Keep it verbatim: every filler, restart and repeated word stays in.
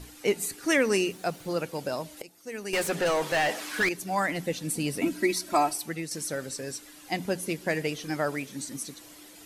It's clearly a political bill. It clearly is a bill that creates more inefficiencies, increased costs, reduces services, and puts the accreditation of our regions institutions